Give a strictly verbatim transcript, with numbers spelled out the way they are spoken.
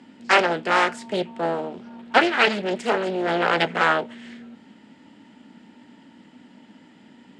I know dogs people. I'm not even telling you a lot about